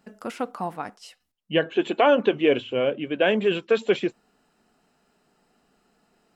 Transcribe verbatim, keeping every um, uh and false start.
lekko szokować. Jak przeczytałem te wiersze i wydaje mi się, że też coś jest